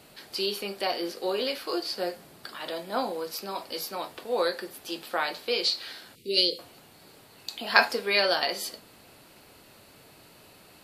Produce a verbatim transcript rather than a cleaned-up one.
Do you think that is oily food? Like, I don't know. It's not. It's not pork. It's deep fried fish. Well, you have to realize